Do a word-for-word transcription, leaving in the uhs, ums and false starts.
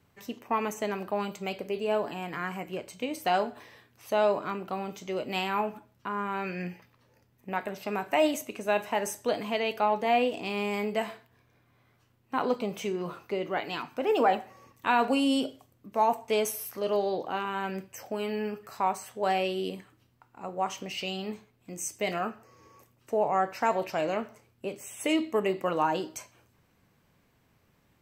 keep promising I'm going to make a video, and I have yet to do so. So I'm going to do it now. Um, I'm not going to show my face because I've had a splitting headache all day and not looking too good right now. But anyway, uh, we bought this little um, Twin Causeway uh, wash machine and spinner for our travel trailer. It's super duper light.